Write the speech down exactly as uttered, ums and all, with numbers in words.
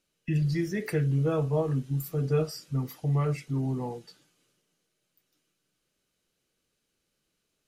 Il disait qu'elle devait avoir le goût fadasse d'un fromage de Hollande.